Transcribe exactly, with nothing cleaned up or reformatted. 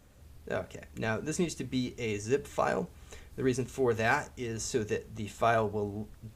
Okay, now this needs to be a zip file. The reason for that is so that the file will